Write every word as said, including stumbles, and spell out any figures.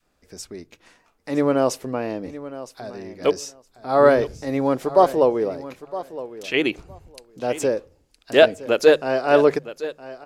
this week. Anyone else from Miami? Anyone else from Miami? Nope. All right. Nope. Anyone for All Buffalo right. we like? Anyone for Buffalo we like? Shady. That's Shady. it. I yeah, that's it. I, I look at that's it. I,